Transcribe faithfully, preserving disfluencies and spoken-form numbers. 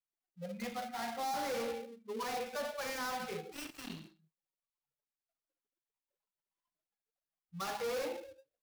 બંને પર કાંટો આવે તો આ એક જ પરિણામ છે ટીટી. માટે